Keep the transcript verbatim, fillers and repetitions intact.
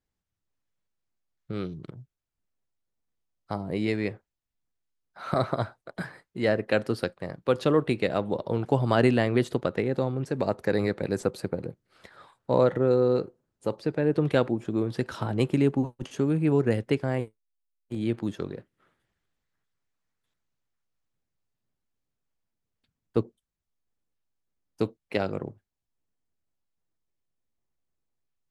हम्म। हाँ ये भी है। हाँ यार कर तो सकते हैं, पर चलो ठीक है, अब उनको हमारी लैंग्वेज तो पता ही है, तो हम उनसे बात करेंगे पहले, सबसे पहले। और अ, सबसे पहले तुम क्या पूछोगे उनसे, खाने के लिए पूछोगे कि वो रहते कहाँ हैं, ये पूछोगे? तो तो क्या करो?